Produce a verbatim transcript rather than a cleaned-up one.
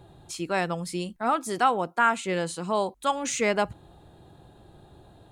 奇怪的东西。然后直到我大学的时候，中学的